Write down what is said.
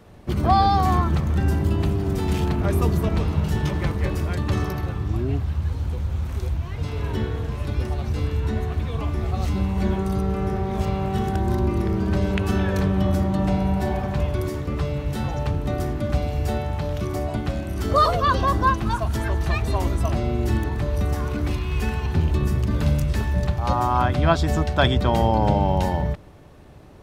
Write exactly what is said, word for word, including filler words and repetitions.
Oh! Alright, stop, stop. Okay, okay. Alright. 아, 이와시 쓰다 히죠.